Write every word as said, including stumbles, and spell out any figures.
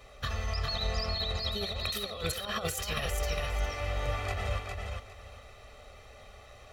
Direkt vor unserer Haustür.